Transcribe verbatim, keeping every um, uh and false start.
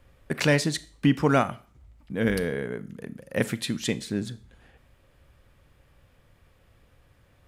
klassisk bipolar øh, affektiv sindslidelse.